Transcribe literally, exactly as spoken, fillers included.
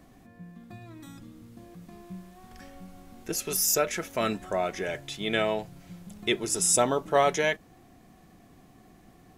This was such a fun project, you know, it was a summer project.